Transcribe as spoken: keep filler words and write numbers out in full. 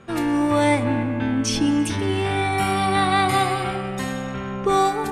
问青天。